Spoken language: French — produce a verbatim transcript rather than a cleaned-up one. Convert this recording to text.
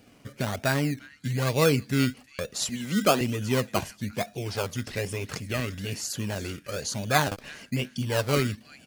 campagne, il aura été euh, suivi par les médias parce qu'il est aujourd'hui très intriguant et bien situé dans les euh, sondages, mais il aura